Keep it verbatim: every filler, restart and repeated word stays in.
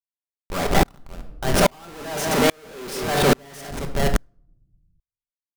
right now. And so on with us today is special guest. I think that